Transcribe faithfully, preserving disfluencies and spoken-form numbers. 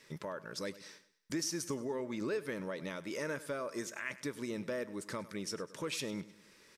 partners. Like, this is the world we live in right now. The N F L is actively in bed with companies that are pushing